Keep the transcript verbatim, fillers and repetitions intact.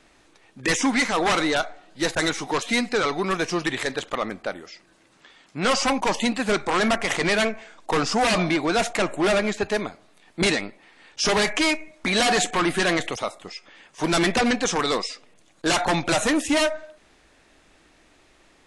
De su vieja guardia y hasta en el subconsciente de algunos de sus dirigentes parlamentarios. No son conscientes del problema que generan con su ambigüedad calculada en este tema. Miren, ¿sobre qué pilares proliferan estos actos? Fundamentalmente sobre dos. La complacencia